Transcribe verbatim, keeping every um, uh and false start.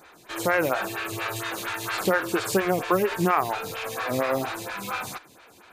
try to start this thing up right now. Uh,